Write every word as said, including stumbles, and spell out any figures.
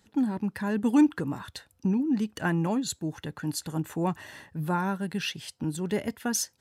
haben Kall berühmt gemacht. Nun liegt ein neues Buch der Künstlerin vor, Wahre Geschichten, so der etwas